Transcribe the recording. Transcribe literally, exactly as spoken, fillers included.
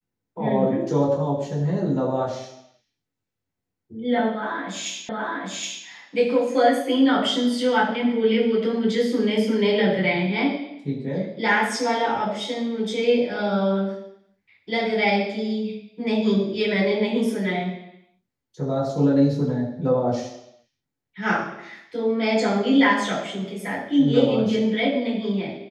और हम्म। चौथा ऑप्शन है लवाश। Lavash lavash. देखो फर्स्ट तीन ऑप्शंस जो आपने बोले वो तो मुझे सुने सुने लग रहे हैं। ठीक है। लास्ट वाला ऑप्शन मुझे आ, लग रहा है कि नहीं, ये मैंने नहीं सुना है। अच्छा, लास्ट वाला नहीं सुना है, लवाश। हाँ, तो मैं जाऊंगी लास्ट ऑप्शन के साथ कि ये लवाश। इंडियन ब्रेड नहीं है।